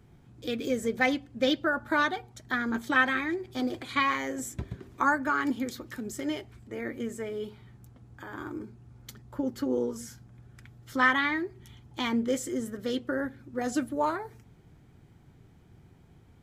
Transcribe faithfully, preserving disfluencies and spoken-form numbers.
It is a vape vapor product, um, a flat iron, and it has argon. Here's what comes in it. There is a um, Cool Tools flat iron, and this is the vapor reservoir.